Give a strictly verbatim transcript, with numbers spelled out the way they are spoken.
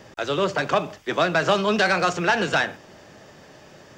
Also los, dann kommt. Wir wollen bei Sonnenuntergang aus dem Lande sein.